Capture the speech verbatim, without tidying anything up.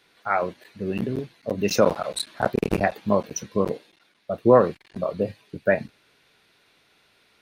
Out the window of the show house, Happy had mortgage approval, but worried about the repayment.